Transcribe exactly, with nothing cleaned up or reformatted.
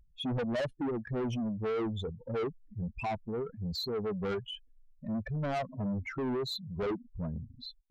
She had left the occasional groves of oak and poplar and silver birch and come out on the treeless great plains.